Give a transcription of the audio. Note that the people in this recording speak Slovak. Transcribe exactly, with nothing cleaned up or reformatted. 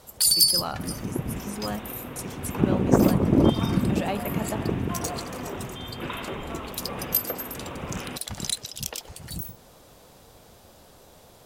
cítila fyzicky zle, psychicky veľmi zle. Takže aj taká tá.